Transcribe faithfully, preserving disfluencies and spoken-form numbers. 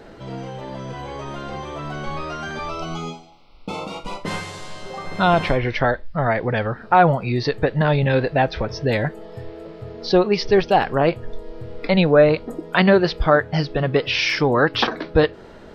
Ah, treasure chart. Alright, whatever. I won't use it, but now you know that that's what's there. So at least there's that, right? Anyway, I know this part has been a bit short, but